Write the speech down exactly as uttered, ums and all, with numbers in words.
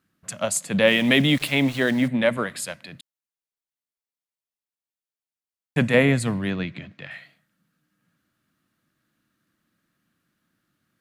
to us today. And maybe you came here and you've never accepted Jesus. Today is a really good day.